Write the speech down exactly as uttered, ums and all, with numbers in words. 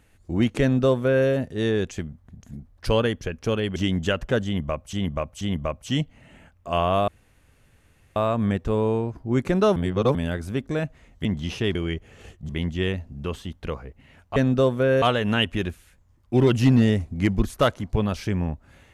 weekendowe, yy, czy wczoraj, przedwczoraj, dzień dziadka, dzień babci, dzień babci, dzień babci, a, a my to weekendowe, my robimy jak zwykle, więc dzisiaj były, będzie dosyć trochę weekendowe, ale najpierw urodziny, Geburtstagi po naszemu.